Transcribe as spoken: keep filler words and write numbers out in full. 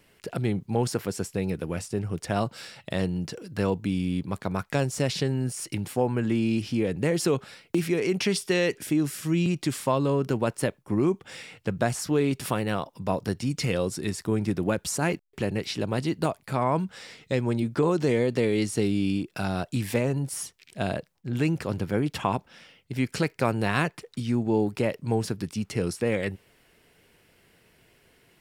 I mean, most of us are staying at the Westin Hotel, and there'll be makan-makan sessions informally here and there. So if you're interested, feel free to follow the WhatsApp group. The best way to find out about the details is going to the website, planet sheila majid dot com. And when you go there, there is a uh, events uh, link on the very top. If you click on that, you will get most of the details there. And